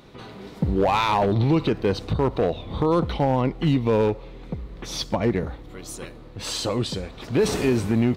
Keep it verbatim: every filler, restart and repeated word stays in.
Wow, look at this purple Huracan Evo Spider. Pretty sick. So sick. This is the new